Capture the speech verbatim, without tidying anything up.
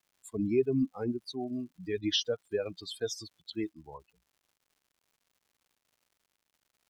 von jedem eingezogen, der die Stadt während des Festes betreten wollte.